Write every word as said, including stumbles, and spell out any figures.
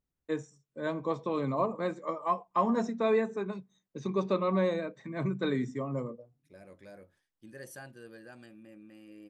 Es, era un costo enorme. Es, a, a, aún así todavía es, es un costo enorme tener una televisión, la verdad. Claro, claro. Qué interesante, de verdad. Me, me, me,